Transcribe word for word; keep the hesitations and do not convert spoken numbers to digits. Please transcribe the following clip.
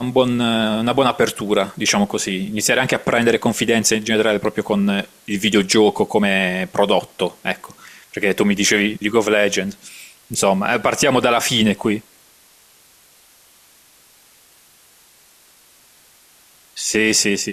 un buon, una buona apertura, diciamo così, iniziare anche a prendere confidenza in generale proprio con il videogioco come prodotto, ecco, perché tu mi dicevi League of Legends, insomma, partiamo dalla fine qui. Sì, sì, sì.